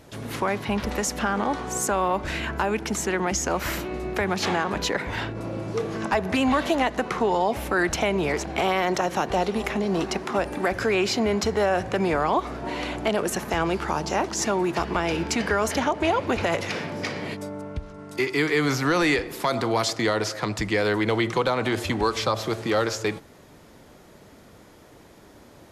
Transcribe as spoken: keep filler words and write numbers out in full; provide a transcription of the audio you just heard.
Before I painted this panel, so I would consider myself very much an amateur. I've been working at the pool for ten years, and I thought that'd be kind of neat to put recreation into the, the mural. And it was a family project, so we got my two girls to help me out with it. It, it, it was really fun to watch the artists come together. We know we'd go down and do a few workshops with the artists. They'd